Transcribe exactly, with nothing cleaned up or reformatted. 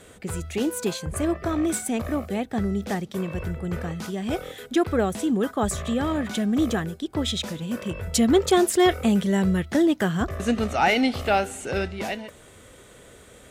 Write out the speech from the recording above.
किसी train station से हुक्काम ने सैकड़ों गैर कानूनी तारिकीन वतन को निकाल दिया है जो पड़ोसी मुल्क ऑस्ट्रिया और जर्मनी जाने की कोशिश कर रहे थे। जर्मन चांसलर एंगेला मर्केल ने कहा,